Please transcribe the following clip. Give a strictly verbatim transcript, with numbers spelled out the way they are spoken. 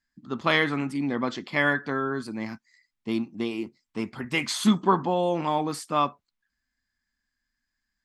the players on the team, they're a bunch of characters, and they they they they predict Super Bowl and all this stuff.